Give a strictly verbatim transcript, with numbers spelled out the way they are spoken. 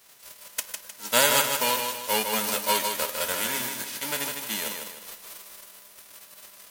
The diamond pot opens the oyster, revealing the shimmering tear.